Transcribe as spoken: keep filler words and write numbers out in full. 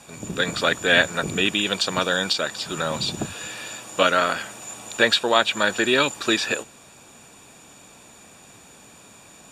and things like that, and then maybe even some other insects, who knows. But uh, thanks for watching my video. Please hit